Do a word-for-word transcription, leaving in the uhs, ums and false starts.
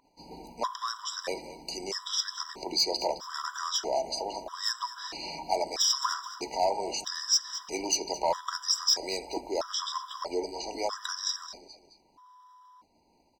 quinientos policías para ciudadanos. Estamos a la medida de cada uno de ustedes, el uso de tecnología, cuidado, mayores no se olviden.